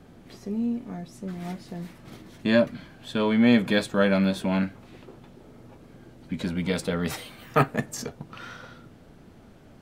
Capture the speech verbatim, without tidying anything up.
Cine or simulation? Yep. So we may have guessed right on this one because we guessed everything on it. So.